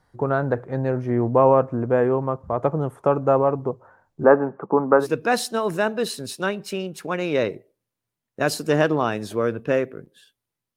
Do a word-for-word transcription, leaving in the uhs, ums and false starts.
يكون عندك انرجي وباور لباقي يومك. فاعتقد ان الفطار ده برضو لازم تكون بدري. It's the best November since nineteen twenty-eight. That's what the headlines were in the papers.